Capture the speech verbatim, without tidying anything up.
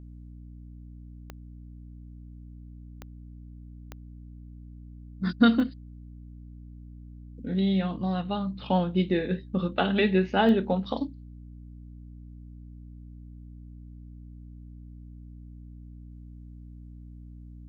Oui, on on n'a pas trop envie de reparler de ça, je comprends.